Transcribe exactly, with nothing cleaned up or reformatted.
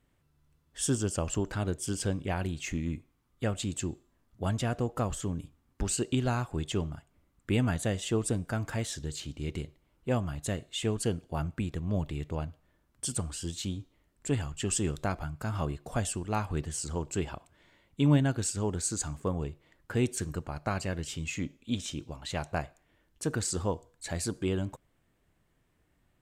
试着找出它的支撑压力区域。要记住，玩家都告诉你，不是一拉回就买，别买在修正刚开始的起跌点，要买在修正完毕的末跌端。这种时机最好就是有大盘刚好也快速拉回的时候最好，因为那个时候的市场氛围可以整个把大家的情绪一起往下带，这个时候才是别人